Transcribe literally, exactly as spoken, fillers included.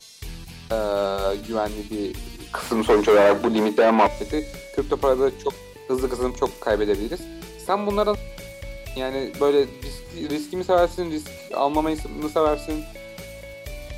e, güvenli bir kısım sonuç olarak bu limitler muhabbeti. Kripto paraları çok hızlı kazanıp çok kaybedebiliriz. Sen bunlara yani böyle risk, riski mi seversin, risk almamayı mı seversin?